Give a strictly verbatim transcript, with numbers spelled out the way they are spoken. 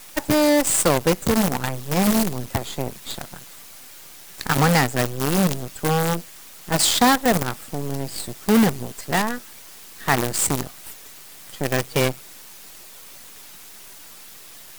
ثابت معین منتشر می شود. اما نظریه نیوتن از شر مفهوم سکون مطلق خلاصی یافت، چرا که